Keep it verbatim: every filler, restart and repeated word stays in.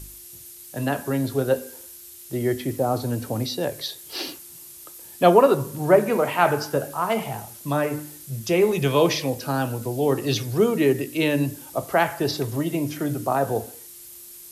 And that brings with it the year two thousand twenty-six. Now, one of the regular habits that I have, my daily devotional time with the Lord, is rooted in a practice of reading through the Bible